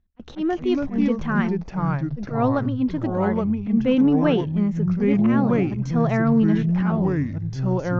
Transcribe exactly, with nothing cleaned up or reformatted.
I came at the appointed time. time. The girl let me into the garden and bade me wait in a secluded alley until Arowhena should come.